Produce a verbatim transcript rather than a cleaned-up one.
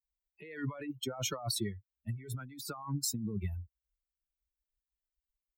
Hey everybody, Josh Ross here, and here's my new song, Single Again.